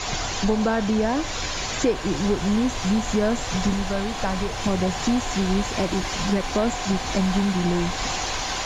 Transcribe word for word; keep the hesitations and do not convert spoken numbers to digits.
Bombardier said it would miss this year's delivery target for the C Series at its wreckers with engine delays.